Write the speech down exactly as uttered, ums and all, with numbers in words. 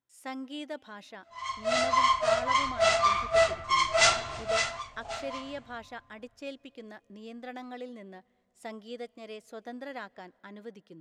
സംഗീതഭാഷ ഈണവും താളവുമായി ബന്ധപ്പെട്ടിരിക്കുന്നു. ഇത് അക്ഷരീയഭാഷ അടിച്ചേൽപ്പിക്കുന്ന നിയന്ത്രണങ്ങളിൽ നിന്ന് സംഗീതജ്ഞരെ സ്വതന്ത്രരാക്കാൻ അനുവദിക്കുന്നു.